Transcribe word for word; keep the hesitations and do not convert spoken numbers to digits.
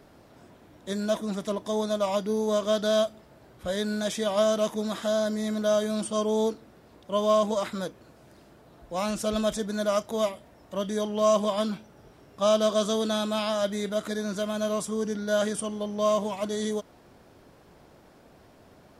إنكم ستلقون العدو غدا فإن شعاركم حاميم لا ينصرون. رواه أحمد. وعن سلمة بن الأكوع رضي الله عنه قال غزونا مع أبي بكر زمن رسول الله صلى الله عليه وسلم